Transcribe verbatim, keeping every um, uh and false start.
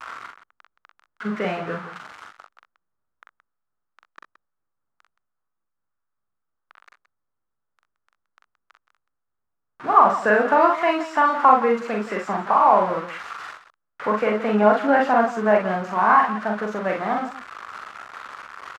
Entendo. Nossa, eu tava pensando talvez conhecer São Paulo, porque tem ótimos restaurantes veganos lá, então que eu sou vegana.